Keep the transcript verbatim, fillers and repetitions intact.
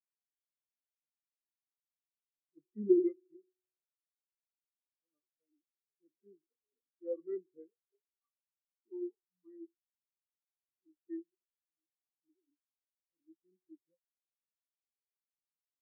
पच्चीस लीडर थे, पच्चीस चेयरमैन थे, तो मैं उनके परमिशन पूछा